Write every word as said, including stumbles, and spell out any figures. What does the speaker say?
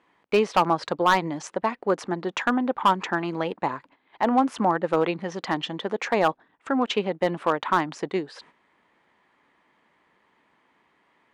Dazed almost to blindness, the backwoodsman determined upon turning late back, and once more devoting his attention to the trail from which he had been for a time seduced.